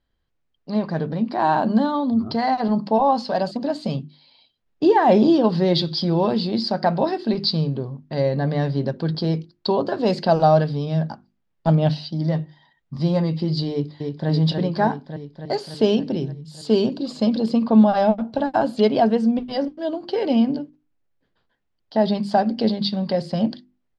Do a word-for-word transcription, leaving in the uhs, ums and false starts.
Eu quero brincar. Não, não Né? quero, não posso. Era sempre assim. E aí eu vejo que hoje isso acabou refletindo, eh, na minha vida, porque toda vez que a Laura vinha, a minha filha, vinha me pedir para a gente brincar, é sempre, sempre, sempre assim, com o maior prazer, e às vezes mesmo eu não querendo, que a gente sabe que a gente não quer sempre.